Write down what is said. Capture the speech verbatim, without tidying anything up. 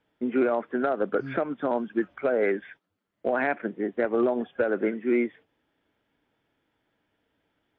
injury after another. But mm. sometimes with players, what happens is they have a long spell of injuries.